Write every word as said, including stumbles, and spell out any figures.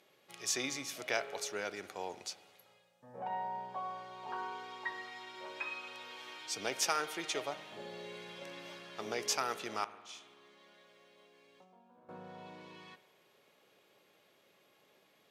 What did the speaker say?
It's easy to forget what's really important. So make time for each other and make time for your marriage.